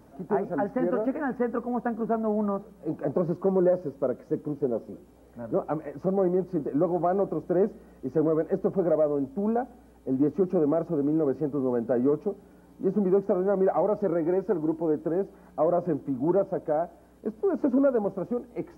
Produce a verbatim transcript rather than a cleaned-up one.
Ahí, al centro, chequen al centro cómo están cruzando unos. Entonces, ¿cómo le haces para que se crucen así? Claro. ¿No? Son movimientos, luego van otros tres y se mueven. Esto fue grabado en Tula el dieciocho de marzo de mil novecientos noventa y ocho y es un video extraordinario. Mira, ahora se regresa el grupo de tres, ahora hacen figuras acá. Esto, esto es una demostración extraordinaria.